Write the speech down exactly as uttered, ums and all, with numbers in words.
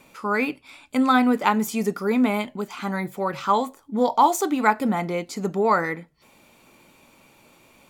Detroit, in line with M S U's agreement with Henry Ford Health, will also be recommended to the board.